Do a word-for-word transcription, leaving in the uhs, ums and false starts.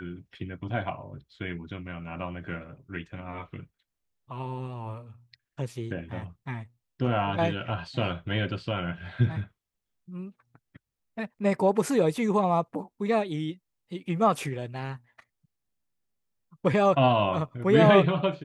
评的不太好，所以我就没有拿到那个 return offer。哦，可惜，对，哎哎，对啊，就觉得啊，算了，没有就算了。嗯，哎，美国不是有一句话吗？不，不要以以以貌取人呐、啊，不要哦，呃，不要